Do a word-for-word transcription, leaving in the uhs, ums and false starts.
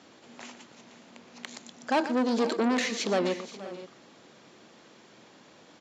Как выглядит умерший человек?